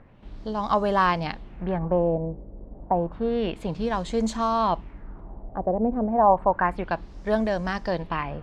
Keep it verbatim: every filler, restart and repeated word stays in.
ลองเอาเวลาเนี่ยเบี่ยงเบนไปที่สิ่งที่เราชื่นชอบอาจจะได้ไม่ทำให้เราโฟกัสอยู่กับเรื่องเดิมมากเกินไป